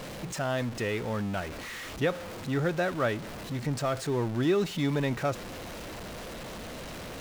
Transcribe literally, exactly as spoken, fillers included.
time, day or night. Yep, you heard that right. You can talk to a real human and customer